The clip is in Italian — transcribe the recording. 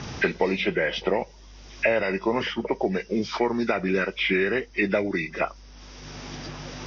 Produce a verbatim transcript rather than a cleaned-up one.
il pollice destro, era riconosciuto come un formidabile arciere ed auriga.